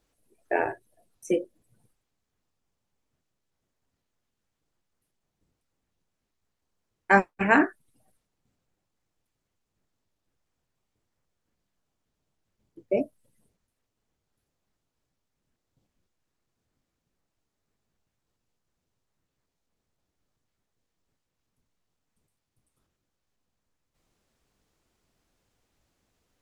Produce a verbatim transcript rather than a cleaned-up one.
Ah, sí. Ajá. Ok.